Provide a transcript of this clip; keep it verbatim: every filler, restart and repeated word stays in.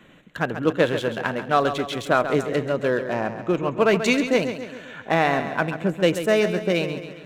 kind of look at it and, and acknowledge it yourself is another um, good one. But I do think, um, I mean, because they say in the thing,